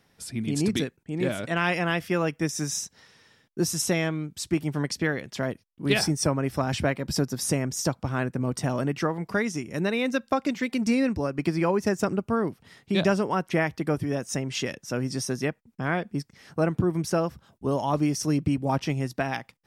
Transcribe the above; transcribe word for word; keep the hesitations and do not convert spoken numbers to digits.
He needs, he needs to be, it. He needs, yeah. and I and I feel like this is this is Sam speaking from experience, right? We've yeah. seen so many flashback episodes of Sam stuck behind at the motel, and it drove him crazy. And then he ends up fucking drinking demon blood because he always had something to prove. He yeah. doesn't want Jack to go through that same shit, so he just says, "Yep, all right." He's let him prove himself. We'll obviously be watching his back